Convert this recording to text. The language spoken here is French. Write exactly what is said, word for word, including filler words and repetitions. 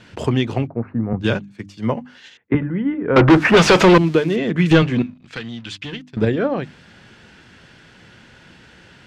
Premier grand conflit mondial, effectivement. Et lui, euh, depuis un certain nombre d'années, lui vient d'une famille de spirites, d'ailleurs.